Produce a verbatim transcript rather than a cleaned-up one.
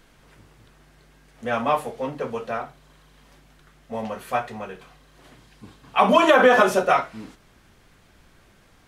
mais ama fo konte bota Muhammad Fatima le to abonya be khalsata